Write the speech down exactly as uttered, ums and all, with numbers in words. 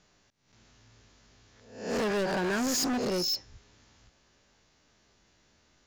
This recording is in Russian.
тв каналы смотреть